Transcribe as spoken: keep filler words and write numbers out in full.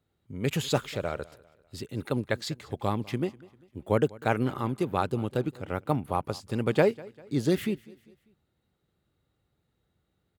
مےٚ چھ سخ شرارت ز انکم ٹیکسٕکۍ حکام چھ مےٚ گۄڈٕ کرنہٕ آمتہِ وعدٕ مطابق رقم واپس دنہٕ بجایہ اضافی